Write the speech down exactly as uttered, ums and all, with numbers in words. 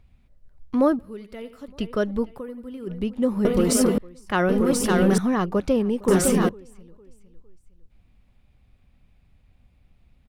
মই ভুল তাৰিখত টিকট বুক কৰিম বুলি উদ্বিগ্ন হৈ পৰিছোঁ কাৰণ মই চাৰি মাহৰ আগতে এনে কৰিছিলোঁ।